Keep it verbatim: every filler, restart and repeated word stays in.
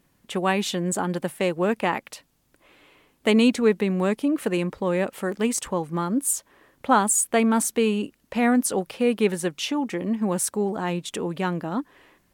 situations under the Fair Work Act. They need to have been working for the employer for at least twelve months, plus they must be parents or caregivers of children who are school-aged or younger,